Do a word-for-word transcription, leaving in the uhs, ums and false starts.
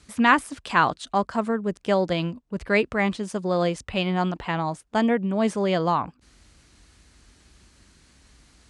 This massive couch, all covered with gilding, with great branches of lilies painted on the panels, thundered noisily along.